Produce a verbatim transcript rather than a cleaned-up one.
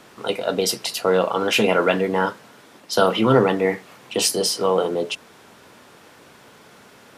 like a basic tutorial. I'm going to show you how to render now. So if you want to render just this little image,